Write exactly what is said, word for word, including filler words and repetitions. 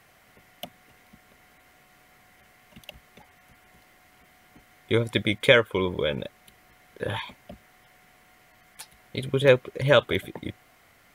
You have to be careful when... Uh, it would help help if you